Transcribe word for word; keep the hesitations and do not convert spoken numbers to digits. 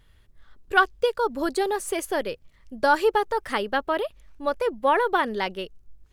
ପ୍ରତ୍ୟେକ ଭୋଜନ ଶେଷରେ ଦହି ଭାତ ଖାଇବା ପରେ ମୋତେ ବଳବାନ୍ ଲାଗେ।